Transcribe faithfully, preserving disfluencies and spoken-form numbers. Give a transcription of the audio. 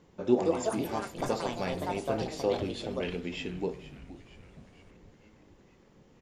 do on his behalf because of my neighbor next door doing some renovation work.